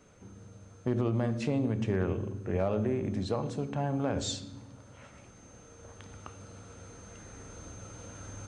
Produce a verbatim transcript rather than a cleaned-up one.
It will change material reality. It is also timeless.